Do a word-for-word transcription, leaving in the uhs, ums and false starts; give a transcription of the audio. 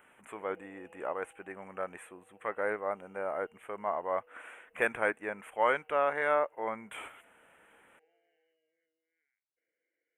und so, weil die, die Arbeitsbedingungen da nicht so super geil waren in der alten Firma, aber kennt halt ihren Freund daher und